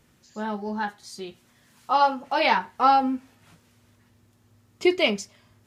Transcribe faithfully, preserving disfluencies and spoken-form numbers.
Well, we'll have to see. Um, oh yeah, um, two things.